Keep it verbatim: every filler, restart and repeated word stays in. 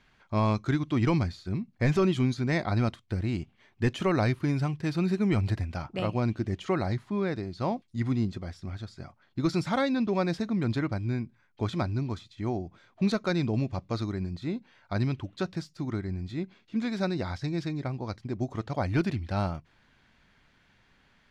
어, 그리고 또 이런 말씀. 앤서니 존슨의 아내와 두 딸이 내추럴 라이프인 상태에서는 세금이 면제된다라고 네. 하는 그 내추럴 라이프에 대해서 이분이 이제 말씀하셨어요. 이것은 살아있는 동안에 세금 면제를 받는 것이 맞는 것이지요. 홍 작가님 너무 바빠서 그랬는지 아니면 독자 테스트로 그랬는지 힘들게 사는 야생의 생이라 한 것 같은데 뭐 그렇다고 알려드립니다.